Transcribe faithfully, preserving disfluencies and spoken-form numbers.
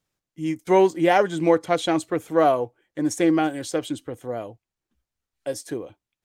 he throws, he averages more touchdowns per throw and the same amount of interceptions per throw as Tua.